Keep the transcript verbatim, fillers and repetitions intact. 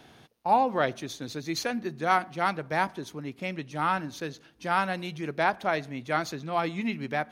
all righteousness. As he said to John the Baptist when he came to John and says, John, I need you to baptize me. John says, no, you need to be baptized.